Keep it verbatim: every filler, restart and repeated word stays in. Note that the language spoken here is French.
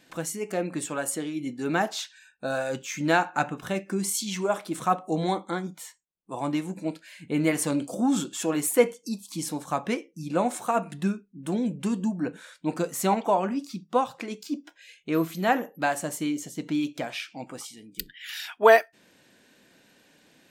Préciser quand même que sur la série des deux matchs, euh, tu n'as à peu près que six joueurs qui frappent au moins un hit. Rendez-vous compte. Et Nelson Cruz, sur les sept hits qui sont frappés, il en frappe deux, dont deux doubles. Donc c'est encore lui qui porte l'équipe. Et au final, bah ça s'est, ça s'est payé cash en post-season game. Ouais.